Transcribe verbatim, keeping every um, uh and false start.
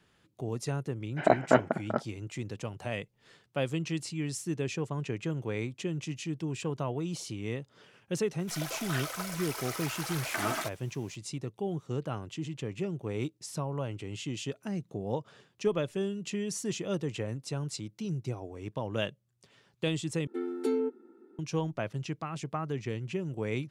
国家的民主处于严峻的状态。百分之七十四的受访者认为政治制度受到威胁。而在谈及去年一月国会事件时，百分之五十七的共和党支持者认为骚乱人士是爱国，只有百分之四十二的人将其定调为暴乱。但是在中，百分之八十八的人认为